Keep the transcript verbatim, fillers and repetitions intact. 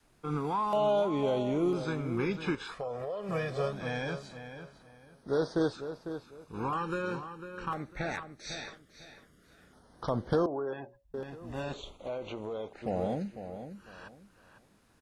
Why we are using matrix for one reason is this is rather compact compared with this algebraic form.